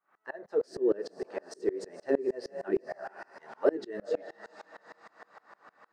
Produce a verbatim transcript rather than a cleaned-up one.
Then took Soul Edge and became a series antagonist in Nightmare. In Legends, you